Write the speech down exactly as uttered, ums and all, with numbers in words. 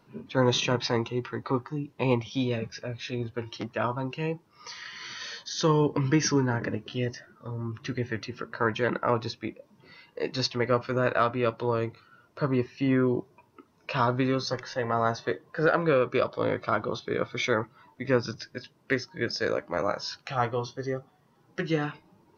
Trying to strap N K pretty quickly, and he actually has been kicked out of N K. So I'm basically not gonna get um two K fifty for current gen. I'll just be just to make up for that. I'll be uploading probably a few C O D videos, like say my last video, because I'm gonna be uploading a C O D Ghost video for sure, because it's it's basically gonna say like my last C O D Ghost video. But yeah.